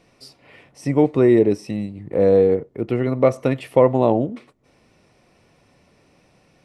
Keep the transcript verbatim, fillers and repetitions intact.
single player, assim. É, eu tô jogando bastante Fórmula Um.